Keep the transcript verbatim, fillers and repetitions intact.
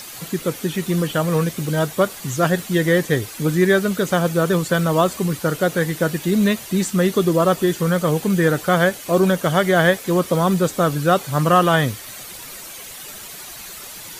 की तफ्तीशी टीम में शामिल होने की बुनियाद पर जाहिर किए गए थे। वजीर आजम के साहबजादे हुसैन नवाज को मुश्तरका तहकीकाती टीम ने तीस मई को दोबारा पेश होने का हुक्म दे रखा है और उन्हें कहा गया है कि वो तमाम दस्तावेजात हमरा लाएं।